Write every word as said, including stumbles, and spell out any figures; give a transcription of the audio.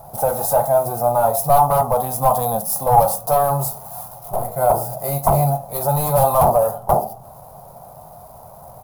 thirty seconds is a nice number, but it's not in its lowest terms, because eighteen is an even number.